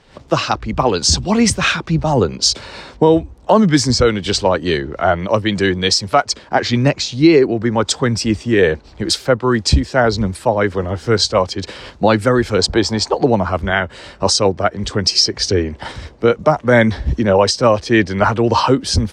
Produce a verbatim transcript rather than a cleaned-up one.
the happy balance. So what is the happy balance? Well, I'm a business owner just like you, and I've been doing this. In fact, actually next year will be my twentieth year. It was February two thousand five when I first started my very first business, not the one I have now. I sold that in twenty sixteen. But back then, you know, I started and I had all the hopes and